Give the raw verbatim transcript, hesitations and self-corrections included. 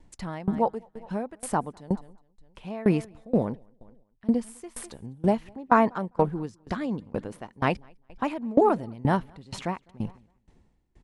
time, what with Herbert Subaltern, Carey's pawn, and a cistern left me by an uncle who was dining with us that night, I had more than enough to distract me.